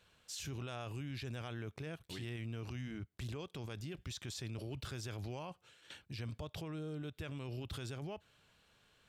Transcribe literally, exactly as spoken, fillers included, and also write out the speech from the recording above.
sur la rue Général Leclerc, qui oui. est une rue pilote, on va dire, puisque c'est une route réservoir. J'aime pas trop le, le terme route réservoir.